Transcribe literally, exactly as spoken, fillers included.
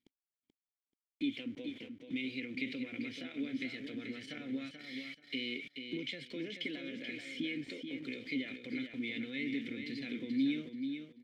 y tampoco. Me dijeron que tomara más agua, empecé a tomar más agua. Eh, eh, muchas cosas que la verdad siento o creo que ya por la comida no es, de pronto es algo mío.